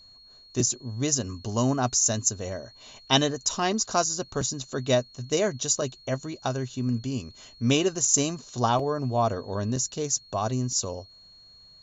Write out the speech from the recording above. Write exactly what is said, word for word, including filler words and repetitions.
this risen, blown-up sense of air, and it at times causes a person to forget that they are just like every other human being, made of the same flour and water, or in this case, body and soul.